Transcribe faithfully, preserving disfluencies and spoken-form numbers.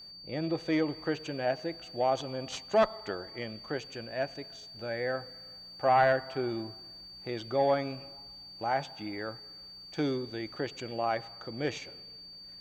in the field of Christian ethics, was an instructor in Christian ethics there prior to his going last year to the Christian Life Commission.